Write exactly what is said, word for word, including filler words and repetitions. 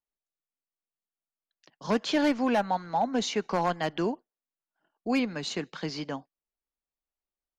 Retirez-vous l'amendement, monsieur Coronado ? Oui, monsieur le président.